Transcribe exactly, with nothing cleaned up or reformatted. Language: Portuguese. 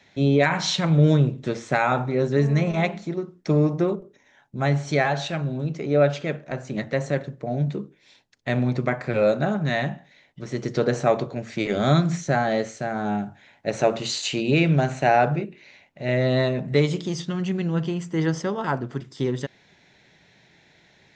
E acha muito, sabe? Às vezes nem é Hum, aquilo tudo, mas se acha muito. E eu acho que, é, assim, até certo ponto é muito bacana, né? Você ter toda essa autoconfiança, essa, essa autoestima, sabe? É, desde que isso não diminua quem esteja ao seu lado, porque eu já